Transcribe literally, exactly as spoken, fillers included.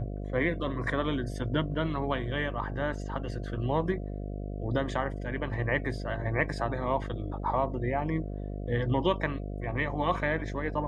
فيقدر من خلال الاسترداد ده ان هو يغير احداث حدثت في الماضي، وده مش عارف تقريبا هينعكس هينعكس عليها اه في الحاضر. يعني الموضوع كان يعني هو اه خيالي شويه طبعا